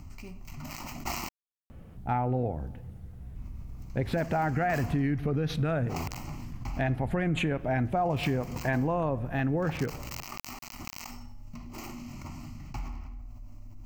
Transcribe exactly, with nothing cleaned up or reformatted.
Okay. Our Lord, accept our gratitude for this day and for friendship and fellowship and love and worship.